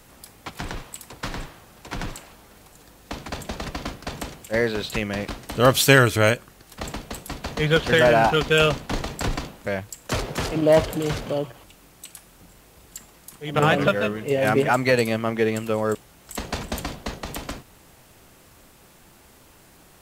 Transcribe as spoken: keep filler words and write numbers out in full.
There's his teammate. They're upstairs, right? He's upstairs right in the hotel. Okay. He left me, fuck. Are you behind I'm something? Yeah, yeah I'm, I'm getting him, I'm getting him, don't worry.